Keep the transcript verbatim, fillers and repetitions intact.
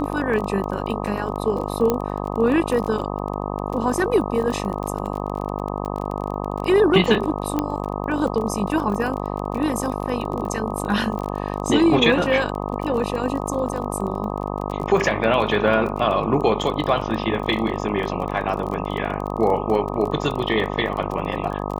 部分人觉得应该要做，所以我就觉得我好像没有别的选择，因为如果不做任何东西，就好像有点像废物这样子啊，所以我就觉得 OK， 我需要去做这样子哦。不过讲真的，我觉得呃，如果做一段时期的废物也是没有什么太大的问题啦。我我我不知不觉也废了很多年了。